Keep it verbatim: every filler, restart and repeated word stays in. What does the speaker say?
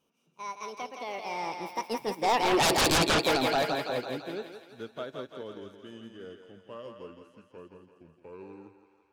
Uh, an interpreter uh, inst instance there, and I typed into it. The Python code was being uh, compiled by the C Python compiler.